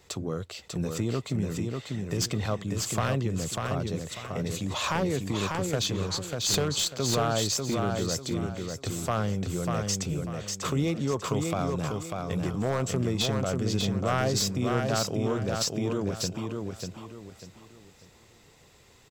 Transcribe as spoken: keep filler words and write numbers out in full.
to work to in the work theater community. The theater community. This can help you can find, help your, next find your next project. And if you hire if you theater hire professionals, professionals, search the Rise Theater Directory to find your next team. Create your profile now and get more information by visiting rise theater dot org. That's theater with an